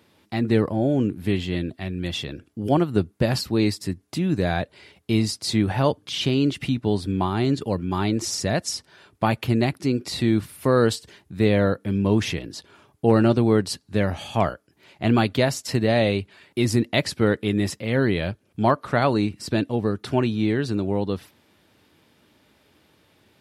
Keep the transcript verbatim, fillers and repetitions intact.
and their own vision and mission. One of the best ways to do that is to help change people's minds or mindsets by connecting to first their emotions, or in other words, their heart. And my guest today is an expert in this area. Mark Crowley spent over twenty years in the world of